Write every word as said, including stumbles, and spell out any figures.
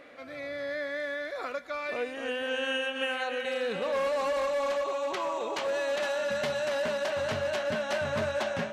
અને હડકાઈ મેલડી હો